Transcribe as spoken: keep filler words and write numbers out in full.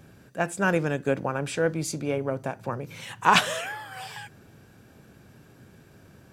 That's not even a good one. I'm sure B C B A wrote that for me. Uh,